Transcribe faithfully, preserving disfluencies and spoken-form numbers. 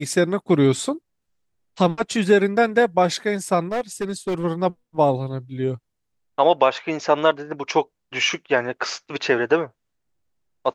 bilgisayarına kuruyorsun. Hamachi üzerinden de başka insanlar senin serverına bağlanabiliyor. Ama başka insanlar dedi bu çok düşük yani kısıtlı bir çevre değil mi?